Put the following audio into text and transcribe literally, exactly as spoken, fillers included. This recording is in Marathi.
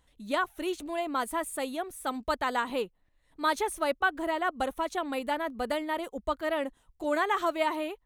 या फ्रीजमुळे माझा संयम संपत आला आहे. माझ्या स्वयंपाकघराला बर्फाच्या मैदानात बदलणारे उपकरण कोणाला हवे आहे?